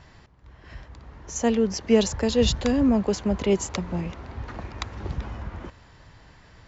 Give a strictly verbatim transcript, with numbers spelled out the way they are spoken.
салют сбер скажи что я могу смотреть с тобой